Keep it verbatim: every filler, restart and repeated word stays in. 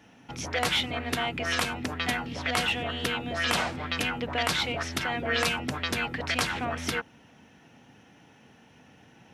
Seduction in a magazine, endless pleasure in limousine. In the back shakes a tambourine, nicotine from silk.